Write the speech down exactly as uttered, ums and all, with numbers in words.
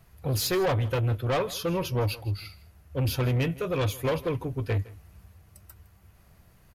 El seu hàbitat natural són els boscos, on s'alimenta de les flors del cocoter.